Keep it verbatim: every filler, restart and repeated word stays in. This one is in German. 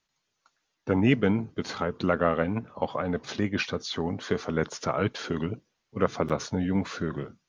Daneben betreibt La Garenne auch eine Pflegestation für verletzte Altvögel oder verlassene Jungvögel.